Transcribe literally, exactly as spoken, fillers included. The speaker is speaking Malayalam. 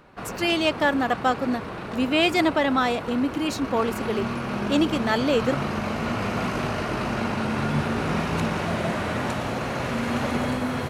ഓസ്ട്രേലിയക്കാർ നടപ്പാക്കുന്ന വിവേചനപരമായ ഇമിഗ്രേഷൻ പോളിസികളിൽ എനിക്ക് നല്ല എതിർപ്പ്.